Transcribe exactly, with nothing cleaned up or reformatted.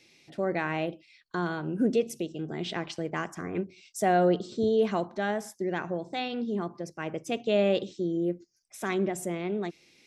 tour guide um, who did speak English actually that time. So he helped us through that whole thing. He helped us buy the ticket. He signed us in. Like